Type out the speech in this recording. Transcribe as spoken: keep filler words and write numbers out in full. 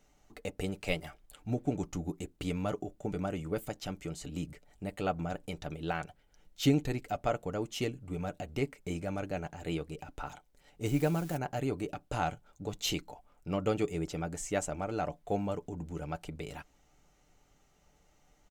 e piny Kenya mokwongo tugo e piem mar okombe mar UEFA Champions League ne klab mar Inter Milan chieng' tarik apar kod auchiel dwe mar adek e higa mar gana ariyo gi apar. E higa mar gana ariyo gi apar gochiko nodonjo e weche mag siasa mar laro kom mar od bura ma Kibera.